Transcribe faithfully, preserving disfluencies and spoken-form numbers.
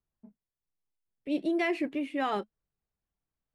必应该是必须要